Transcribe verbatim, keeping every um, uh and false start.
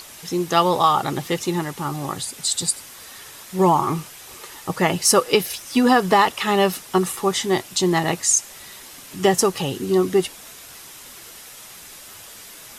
using double odd on a fifteen hundred pound horse. It's just wrong. Okay, so if you have that kind of unfortunate genetics, that's okay. You know, but